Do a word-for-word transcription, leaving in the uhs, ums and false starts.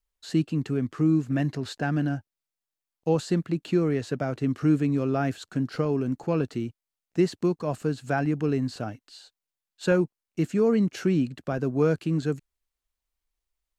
seeking to improve mental stamina, or simply curious about improving your life's control and quality, this book offers valuable insights. So, if you're intrigued by the workings of